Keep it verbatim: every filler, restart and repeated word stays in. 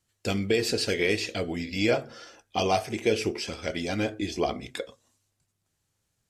També se segueix avui dia a l'Àfrica subsahariana islàmica.